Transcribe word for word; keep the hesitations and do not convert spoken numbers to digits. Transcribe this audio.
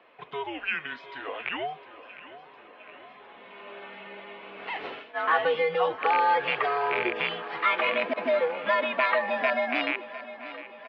¿Todo bien este año? I put the no parties on the G. I got it to the bloody bottles on the knee.